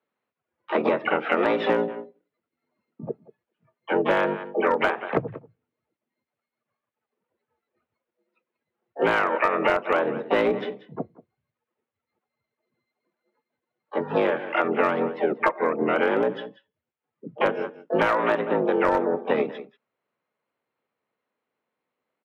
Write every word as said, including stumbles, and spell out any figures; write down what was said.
I get confirmation, and then go back. Now I'm about to edit the page, and here I'm going to upload another image. That's now I'm editing the normal page.